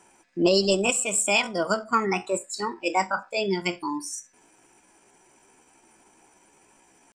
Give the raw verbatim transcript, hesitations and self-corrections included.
Mais il est nécessaire de reprendre la question et d'apporter une réponse.